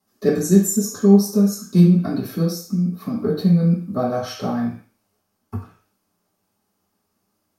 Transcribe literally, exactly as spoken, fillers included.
Der Besitz des Klosters ging an die Fürsten von Oettingen-Wallerstein.